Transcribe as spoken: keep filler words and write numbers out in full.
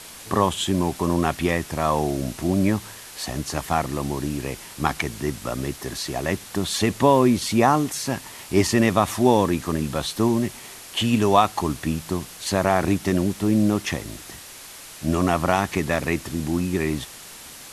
prossimo con una pietra o un pugno, senza farlo morire, ma che debba mettersi a letto, se poi si alza e se ne va fuori con il bastone, chi lo ha colpito sarà ritenuto innocente. Non avrà che da retribuire il